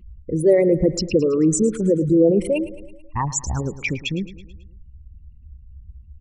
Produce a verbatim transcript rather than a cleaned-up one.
Is there any particular reason for her to do anything? Asked Alec Churchill.